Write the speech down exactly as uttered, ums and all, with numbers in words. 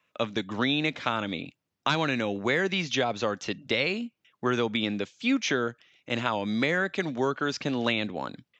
of the green economy. I want to know where these jobs are today, where they'll be in the future, and how American workers can land one.